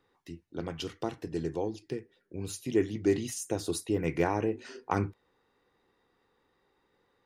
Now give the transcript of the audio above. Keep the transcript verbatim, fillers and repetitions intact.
La maggior parte delle volte uno stile liberista sostiene gare anche